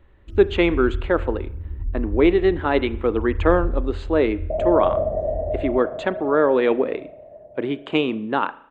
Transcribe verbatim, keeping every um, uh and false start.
the chambers carefully and waited in hiding for the return of the slave Turan, if he were temporarily away, but he came not.